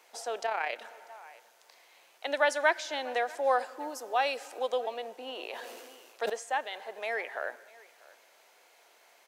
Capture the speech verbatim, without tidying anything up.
also died. In the resurrection, therefore, whose wife will the woman be? For the seven had married her.